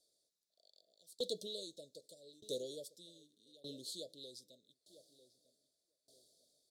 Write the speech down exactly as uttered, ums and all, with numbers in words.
αυτό το play ήταν το καλύτερο, ή αυτή η αλληλουχία plays ήταν.